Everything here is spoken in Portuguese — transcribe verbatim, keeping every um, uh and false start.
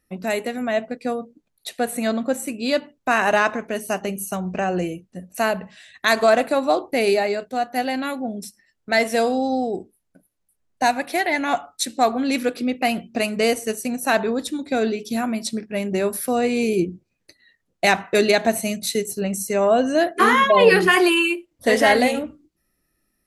Então aí teve uma época que eu, tipo assim, eu não conseguia parar para prestar atenção para ler, sabe? Agora que eu voltei, aí eu tô até lendo alguns, mas eu tava querendo, tipo, algum livro que me pen- prendesse, assim, sabe? O último que eu li que realmente me prendeu foi, é a- eu li A Paciente Silenciosa e Ai, eu já Bones. li, Você eu já já li. leu?